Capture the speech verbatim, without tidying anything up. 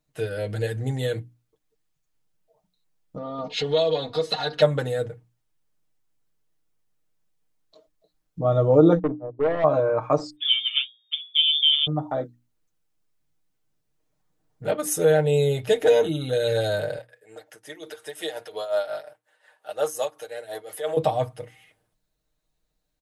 بني ادمين ياما. اه. شوف بقى بقى انقذت حياة كام بني ادم. ما انا بقول لك الموضوع آه، حاسس اهم حاجه. لا بس يعني كده كده ال- انك تطير وتختفي هتبقى ألذ اكتر، يعني هيبقى فيها متعة اكتر.